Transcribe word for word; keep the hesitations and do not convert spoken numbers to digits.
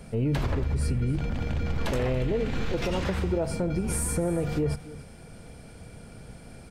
meio que eu consegui. É, eu tô na configuração de insana aqui, assim.